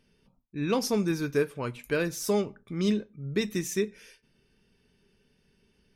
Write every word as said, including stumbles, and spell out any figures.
L'ensemble des E T F ont récupéré cent mille B T C.